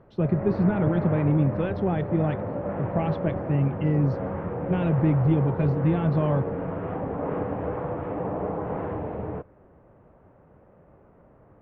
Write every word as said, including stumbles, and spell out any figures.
So like if this is not a rental by any means. So that's why I feel like the prospect thing is not a big deal, because the odds are